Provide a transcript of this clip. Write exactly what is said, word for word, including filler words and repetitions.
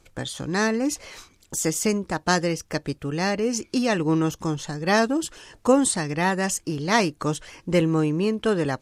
personales, sesenta padres capitulares y algunos consagrados, consagradas y laicos del movimiento del